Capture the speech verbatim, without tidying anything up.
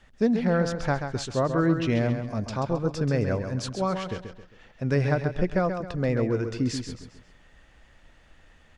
Then Harris packed the strawberry jam on top of a tomato and squashed it, and they had to pick out the tomato with a teaspoon.